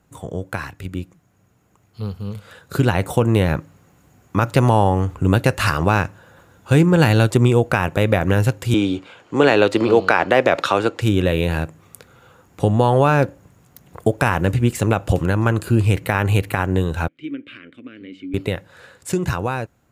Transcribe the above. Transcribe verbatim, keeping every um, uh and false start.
ของโอกาสพี่บิ๊กคือหลายคนเนี่ยมักจะมองหรือมักจะถามว่าเฮ้ยเมื่อไหร่เราจะมีโอกาสไปแบบนั้นสักทีเมื่อไหร่เราจะมีโอกาสได้แบบเขาสักทีอะไรอย่างเงี้ยครับผมมองว่าโอกาสนะพี่บิ๊กสำหรับผมนะมันคือเหตุการณ์เหตุการณ์หนึ่งครับที่มันผ่านเข้ามาในชีวิตเนี่ยซึ่งถามว่า